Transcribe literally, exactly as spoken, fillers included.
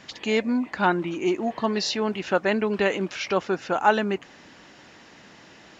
geben, kann die E U-Kommission die Verwendung der Impfstoffe für alle Mitgliedstaaten